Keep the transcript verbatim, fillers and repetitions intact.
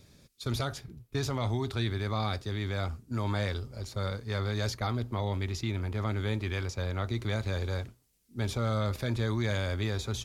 Som sagt, det som var hoveddrivet, det var, at jeg ville være normal. Altså, jeg, jeg skammede mig over mediciner, men det var nødvendigt, ellers havde jeg nok ikke været her i dag. Men så fandt jeg ud af, at jeg så